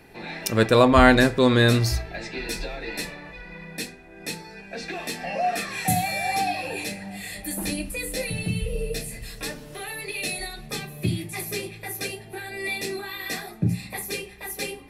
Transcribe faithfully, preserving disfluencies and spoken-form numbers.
Vai ter Lamar, né? Pelo menos.